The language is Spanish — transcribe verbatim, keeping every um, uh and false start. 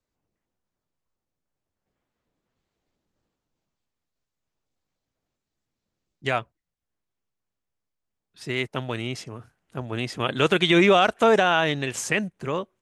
Ya, sí, están buenísimas, están buenísimas. Lo otro que yo iba harto era en el centro.